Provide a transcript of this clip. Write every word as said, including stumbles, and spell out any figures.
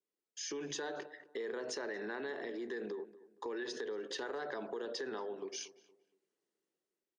Zuntzak erratzaren lana egiten du, kolesterol txarra kanporatzen lagunduz.